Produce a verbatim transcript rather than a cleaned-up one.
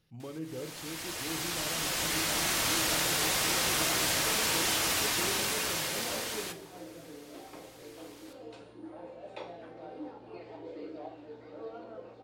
મને ડર છે કે જો હું મારા